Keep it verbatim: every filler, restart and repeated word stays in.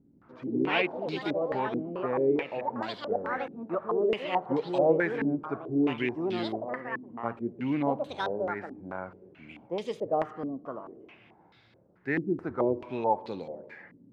Tonight is for the day of my birth. You always have the pool with you, but you do not always have me. This is the gospel of the Lord. This is the gospel of the Lord.